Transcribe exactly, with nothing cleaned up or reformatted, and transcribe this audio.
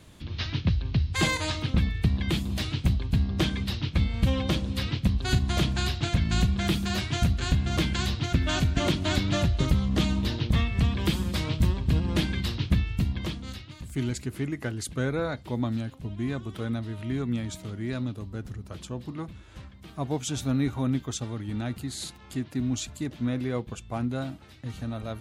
Φίλες και φίλοι, καλησπέρα. Ακόμα μια εκπομπή από το Ένα Βιβλίο, μια ιστορία με τον Πέτρο Τατσόπουλο. Απόψε στον ήχο ο Νίκος Αβοργινάκης και τη μουσική επιμέλεια, όπως πάντα, έχει αναλάβει